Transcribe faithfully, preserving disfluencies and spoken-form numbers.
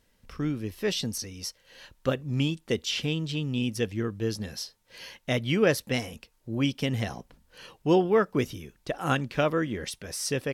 improve efficiencies, but meet the changing needs of your business. At U S Bank, we can help. We'll work with you to uncover your specific